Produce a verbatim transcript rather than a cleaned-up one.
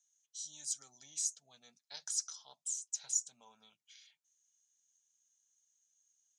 He is released when an ex-cop's testimony